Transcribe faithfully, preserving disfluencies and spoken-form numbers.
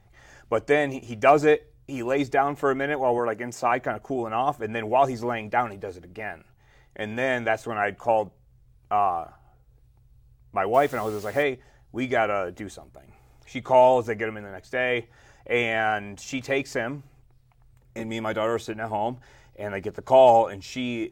But then he, he does it. He lays down for a minute while we're like inside kind of cooling off. And then while he's laying down, he does it again. And then that's when I called uh, my wife, and I was just like, hey, we got to do something. She calls. They get him in the next day. And she takes him. And me and my daughter are sitting at home. And I get the call, and she